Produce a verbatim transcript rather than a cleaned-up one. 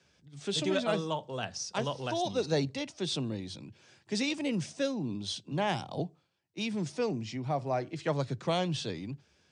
For they some do reason, it a I, lot less. A I lot less thought that they did for some reason. Because even in films now, even films, you have like, if you have like a crime scene,